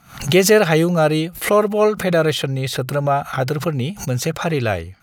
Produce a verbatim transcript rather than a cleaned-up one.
गेजेर हायुंआरि फ्ल'रबल फेडारेशननि सोद्रोमा हादोरफोरनि मोनसे फारिलाइ।